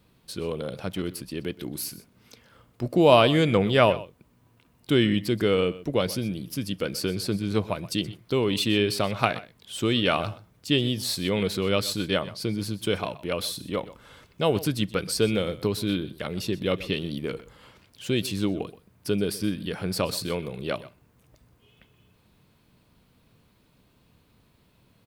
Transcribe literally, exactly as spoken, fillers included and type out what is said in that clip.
时候呢，它就会直接被毒死。不过啊，因为农药对于这个不管是你自己本身，甚至是环境，都有一些伤害，所以啊，建议使用的时候要适量，甚至是最好不要使用。那我自己本身呢，都是养一些比较便宜的，所以其实我真的是也很少使用农药。